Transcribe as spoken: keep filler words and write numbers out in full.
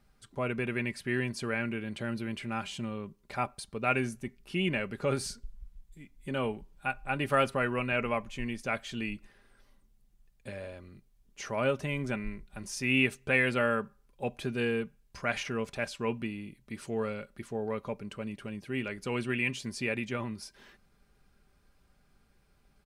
quite a bit of inexperience around it in terms of international caps, but that is the key now, because you know Andy Farrell's probably run out of opportunities to actually um, trial things and, and see if players are up to the pressure of Test rugby before a before a World Cup in twenty twenty-three. Like, it's always really interesting to see Eddie Jones